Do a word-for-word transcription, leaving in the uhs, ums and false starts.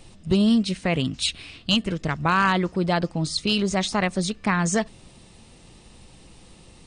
bem diferente. Entre o trabalho, cuidado com os filhos e as tarefas de casa,